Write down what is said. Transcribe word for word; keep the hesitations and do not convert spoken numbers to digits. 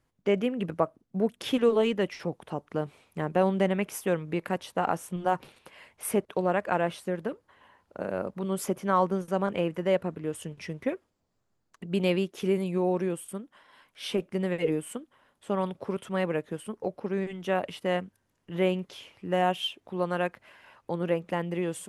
Dediğim gibi bak, bu kil olayı da çok tatlı. Yani ben onu denemek istiyorum. Birkaç da aslında set olarak araştırdım. Ee, Bunun setini aldığın zaman evde de yapabiliyorsun çünkü. Bir nevi kilini yoğuruyorsun, şeklini veriyorsun. Sonra onu kurutmaya bırakıyorsun. O kuruyunca işte renkler kullanarak onu renklendiriyorsun.